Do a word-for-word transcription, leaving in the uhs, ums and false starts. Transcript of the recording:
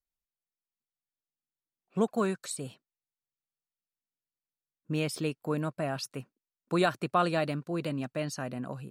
Luku yksi. Mies liikkui nopeasti, pujahti paljaiden puiden ja pensaiden ohi.